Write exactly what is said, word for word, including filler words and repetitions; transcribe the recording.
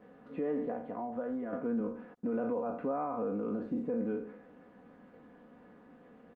actuelle qui a, qui a envahi un peu nos, nos laboratoires, nos, nos systèmes de,